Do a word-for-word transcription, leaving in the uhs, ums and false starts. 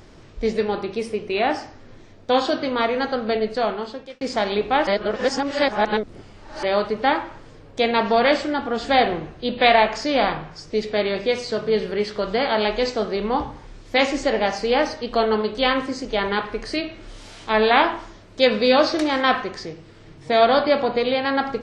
της δημοτικής θητείας, τόσο τη Μαρίνα των Μπενιτσών όσο και της Αλίπας, σε αιότητα και να μπορέσουν να προσφέρουν υπεραξία στις περιοχές στις οποίες βρίσκονται, αλλά και στο Δήμο, θέσεις εργασίας, οικονομική άνθηση και ανάπτυξη, αλλά και βιώσιμη ανάπτυξη. Θεωρώ ότι αποτελεί ένα αναπτυξιακό